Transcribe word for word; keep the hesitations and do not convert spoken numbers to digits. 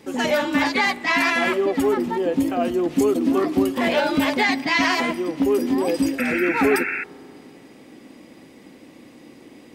Ayo madada. Ayo pur jadi. Ayo pur pur pur. Ayo madada. Ayo pur jadi. Ayo pur.